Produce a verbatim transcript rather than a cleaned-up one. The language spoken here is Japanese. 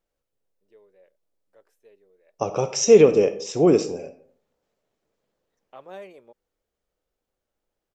学生寮で。あ、学生寮ですごいですね。あまりにも